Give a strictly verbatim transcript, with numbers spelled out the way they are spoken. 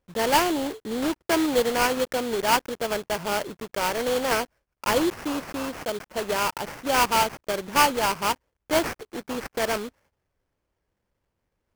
दलानि नियुक्तं निर्णायकं निराकृतवन्तः इति कारणेन ऐ सी सी संस्थया अस्याः स्पर्धायाः टेस्ट् इति स्तरं